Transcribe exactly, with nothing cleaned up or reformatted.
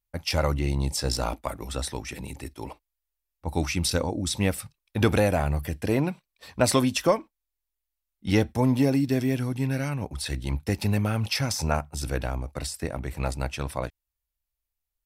Čarodějnice západu, zasloužený titul. Pokouším se o úsměv. Dobré ráno, Catherine. Na slovíčko? Je pondělí devět hodin ráno, ucedím. Teď nemám čas na... Zvedám prsty, abych naznačil faleš.